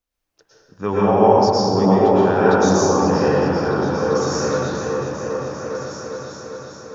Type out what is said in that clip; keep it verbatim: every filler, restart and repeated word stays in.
The walls swing to